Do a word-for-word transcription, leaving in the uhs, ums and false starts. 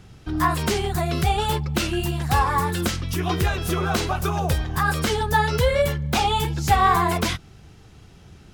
Arthur et les pirates qui reviennent sur leur bateau. Arthur, Manu et Jade.